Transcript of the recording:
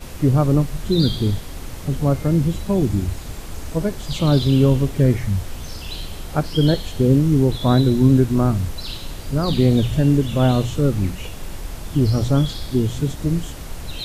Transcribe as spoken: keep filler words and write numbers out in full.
You have an opportunity, as my friend has told you, of exercising your vocation. At the next inn you will find a wounded man, now being attended by our servants, who has asked the assistance